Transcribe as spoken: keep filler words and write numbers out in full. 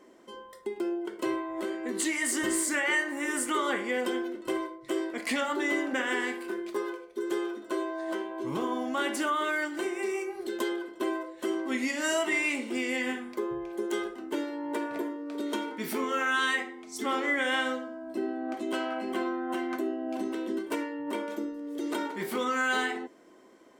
Jesus and his lawyer are coming back. Oh my darling, will you be here before I smother out? Before I